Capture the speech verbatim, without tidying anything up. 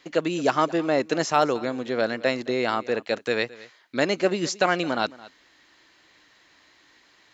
کبھی یہاں پہ میں اتنے سال ہو گئے مجھے ویلنٹائنس ڈے یہاں پہ کرتے ہوئے، میں نے کبھی اس طرح نہیں مناتا